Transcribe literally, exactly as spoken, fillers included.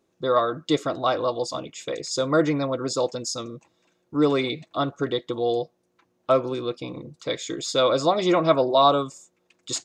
there are different light levels on each face. So merging them would result in some really unpredictable, ugly looking textures. So as long as you don't have a lot of just